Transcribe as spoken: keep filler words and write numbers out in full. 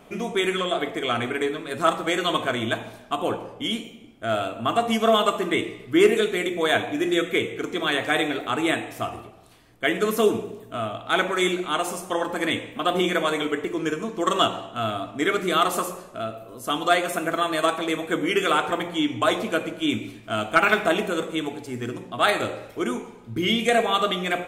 ഹിന്ദു പേരുകളുള്ള വ്യക്തികളാണ്. ഇവരുടെയൊന്നും യഥാർത്ഥ പേര് നമുക്കറിയില്ല. അപ്പോൾ ഈ മത തീവ്രവാദത്തിന്റെ വേരുകൾ തേടിപ്പോയാൽ ഇതിന്റെയൊക്കെ കൃത്യമായ കാര്യങ്ങൾ അറിയാൻ സാധിക്കും. കഴിഞ്ഞ ദിവസവും ആലപ്പുഴയിൽ ആർ എസ് എസ് പ്രവർത്തകനെ മതഭീകരവാദികൾ വെട്ടിക്കൊന്നിരുന്നു. തുടർന്ന് നിരവധി ആർ എസ് എസ് സാമുദായിക സംഘടനാ നേതാക്കളുടെയും ഒക്കെ വീടുകൾ ആക്രമിക്കുകയും ബൈക്ക് കത്തിക്കുകയും കടകൾ തല്ലി തകർക്കുകയും ഒക്കെ ചെയ്തിരുന്നു. അതായത് ഒരു ഭീകരവാദം ഇങ്ങനെ